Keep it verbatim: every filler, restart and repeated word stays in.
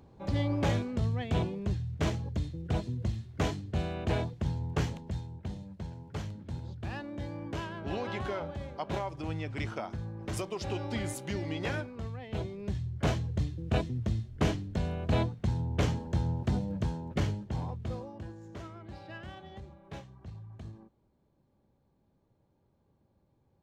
In the rain. Логика оправдывания греха. За то, что ты сбил меня,